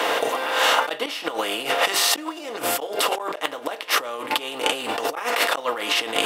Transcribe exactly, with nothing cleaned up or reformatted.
Additionally, Hisuian Voltorb and Electrode gain a black coloration in